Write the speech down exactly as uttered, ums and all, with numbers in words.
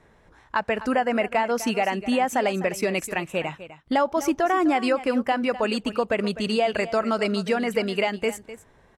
apertura de mercados y garantías a la inversión extranjera. La opositora añadió que un cambio político permitiría el retorno de millones de migrantes